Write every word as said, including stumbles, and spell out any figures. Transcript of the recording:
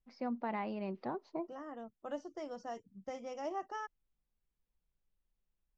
Opción para ir entonces. Claro, por eso te digo, o sea, te llegáis acá